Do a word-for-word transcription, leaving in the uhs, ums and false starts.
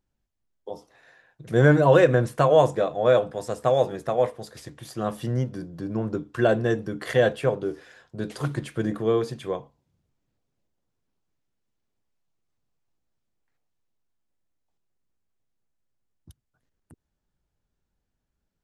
pense. Mais même, en vrai, même Star Wars, gars. En vrai, on pense à Star Wars, mais Star Wars, je pense que c'est plus l'infini de, de nombre de planètes, de créatures, de, de trucs que tu peux découvrir aussi, tu vois.